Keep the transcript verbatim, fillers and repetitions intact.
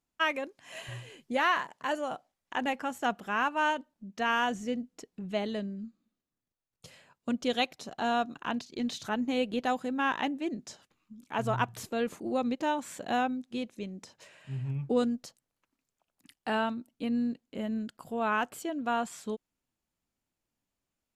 sagen. Ja, also an der Costa Brava, da sind Wellen. Und direkt ähm, an, in Strandnähe geht auch immer ein Wind. Also ab Mhm. zwölf Uhr mittags ähm, geht Wind. Mhm. Und ähm, in, in Kroatien war es so,